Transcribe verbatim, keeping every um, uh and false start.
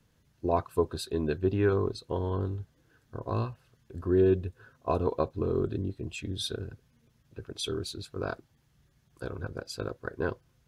Lock focus in the video is on or off. Grid, auto upload, and you can choose uh, different services for that. I don't have that set up right now.